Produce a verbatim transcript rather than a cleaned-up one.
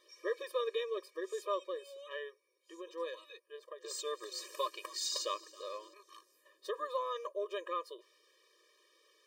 Very pleased with how the game looks. Very pleased with how it plays. I do enjoy it. It is quite good. The servers fucking suck, though. Servers on old-gen console.